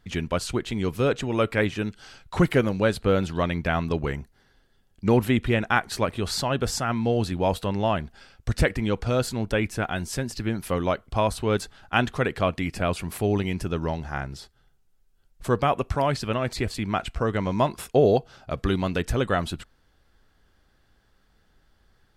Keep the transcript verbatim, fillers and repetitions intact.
by switching your virtual location quicker than Wes Burns running down the wing. NordVPN acts like your cyber Sam Morsey whilst online, protecting your personal data and sensitive info like passwords and credit card details from falling into the wrong hands. For about the price of an I T F C match program a month or a Blue Monday Telegram subscription,